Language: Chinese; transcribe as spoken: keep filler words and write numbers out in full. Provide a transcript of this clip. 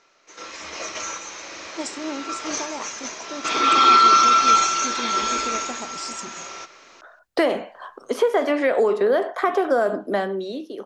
那所有人都参加了呀，都都参加了，就是说对对这个年纪做了不好的事情。对，现在就是我觉得他这个呃谜底